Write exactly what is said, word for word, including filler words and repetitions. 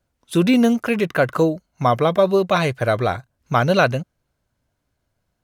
जुदि नों क्रेडिट कार्डखौ माब्लाबाबो बाहायफेराब्ला मानो लादों?